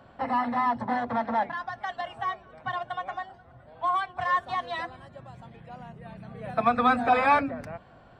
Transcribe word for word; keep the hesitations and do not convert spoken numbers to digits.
Tegangnya supaya teman-teman. Rapatkan barisan para teman-teman. Mohon perhatiannya. Teman-teman sekalian,